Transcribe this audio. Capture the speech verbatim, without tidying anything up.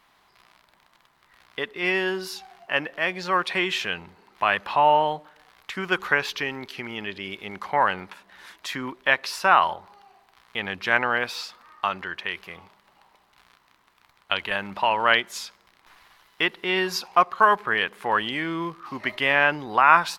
It is an exhortation by Paul to the Christian community in Corinth to excel in a generous undertaking. Again, Paul writes, "It is appropriate for you who began last